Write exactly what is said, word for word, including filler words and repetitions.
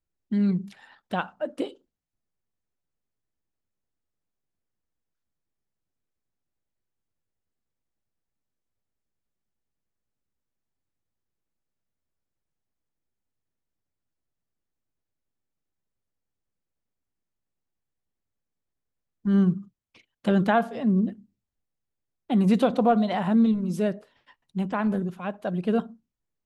امم تع... ت... امم طب انت عارف ان ان دي تعتبر من اهم الميزات ان انت عندك دفعات قبل كده.